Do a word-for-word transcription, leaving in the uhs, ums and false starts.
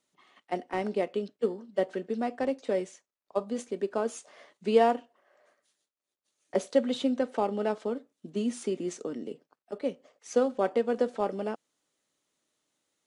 and I'm getting two, that will be my correct choice. Obviously, because we are establishing the formula for these series only. Okay, so whatever the formula